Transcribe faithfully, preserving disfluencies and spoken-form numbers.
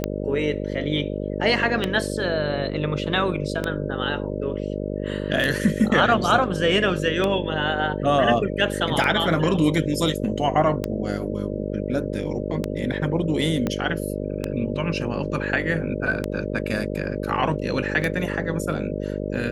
كويت، خليج، اي حاجه من الناس آه، اللي مش هناوي لساننا معاهم دول. ايوه يعني عرب عرب بصراحه. زينا وزيهم، ه- اه اه هناكل كبسه انت مع عارف، انا بعض. برضو وجهة نظري في موضوع عرب و- و- وبلاد اوروبا، يعني احنا برضو ايه مش عارف، الموضوع مش هيبقى افضل حاجه. انت ت- ت- ك- ك- كعربي اول حاجه، تاني حاجه مثلا